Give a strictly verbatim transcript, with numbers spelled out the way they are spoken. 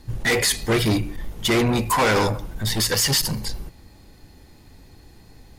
Ex-Brittie Jamie Coyle as his assistant.